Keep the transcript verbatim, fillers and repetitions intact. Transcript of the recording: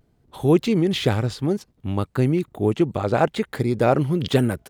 ہو چی مِن شہرس منٛز مقٲمی کوچہ بازار چھ خریدارن ہُند جنت۔